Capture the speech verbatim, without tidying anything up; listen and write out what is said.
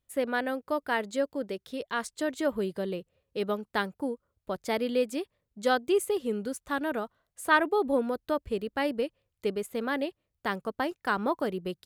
ସେମାନଙ୍କ କାର୍ଯ୍ୟକୁ ଦେଖି ଆଶ୍ଚର୍ଯ୍ୟ ହୋଇଗଲେ ଏବଂ ତାଙ୍କୁ ପଚାରିଲେ ଯେ ଯଦି ସେ ହିନ୍ଦୁସ୍ଥାନର ସାର୍ବଭୌମତ୍ଵ ଫେରି ପାଇବେ ତେବେ ସେମାନେ ତାଙ୍କ ପାଇଁ କାମ କରିବେ କି?